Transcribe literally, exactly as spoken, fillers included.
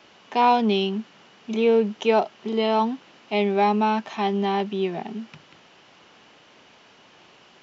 Gao Ning, Liew Geok Leong and Rama Kannabiran